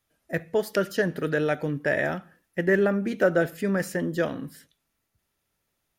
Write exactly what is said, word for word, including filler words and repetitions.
È posta al centro della contea ed è lambita dal fiume Saint Johns.